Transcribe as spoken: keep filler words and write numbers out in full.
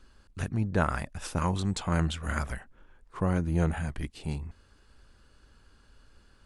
"Let me die a thousand times rather," cried the unhappy king.